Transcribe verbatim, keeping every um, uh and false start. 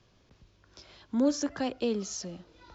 музыка эльзы